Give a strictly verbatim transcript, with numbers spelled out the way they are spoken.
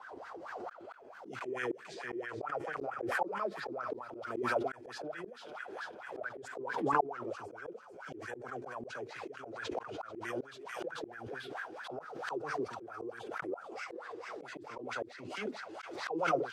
Vamos a exigir